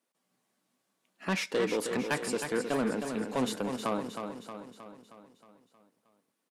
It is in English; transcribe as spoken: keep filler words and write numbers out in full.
Hash tables can access their elements in constant time.